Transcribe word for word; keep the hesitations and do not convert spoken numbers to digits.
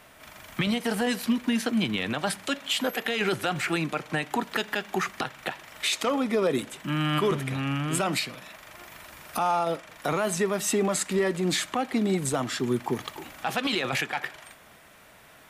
Меня терзают смутные сомнения. На вас точно такая же замшевая импортная куртка, как у Шпака. Что вы говорите? Mm-hmm. Куртка замшевая. А разве во всей Москве один Шпак имеет замшевую куртку? А фамилия ваша как?